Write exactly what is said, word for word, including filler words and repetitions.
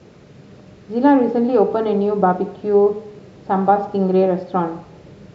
Zina recently opened a new Barbecue Sambal Sting Ray restaurant